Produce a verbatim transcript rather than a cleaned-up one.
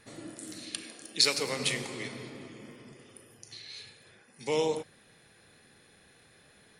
I za to wam dziękuję. Bo